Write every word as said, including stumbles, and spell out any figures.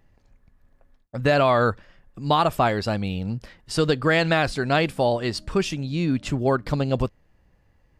that are modifiers, I mean, so that Grandmaster Nightfall is pushing you toward coming up with